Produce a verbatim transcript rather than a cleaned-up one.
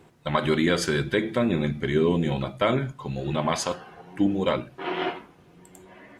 La mayoría se detectan en el período neonatal como una masa tumoral.